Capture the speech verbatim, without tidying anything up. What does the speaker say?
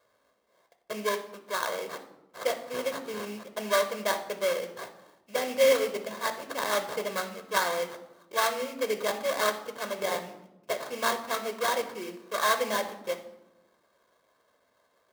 and woke the flowers, stepped through the dews, and welcomed back the birds. Then bitterly did the happy child sit among his flowers, longing for the gentle elf to come again, that she might tell her gratitude for all the magic gifts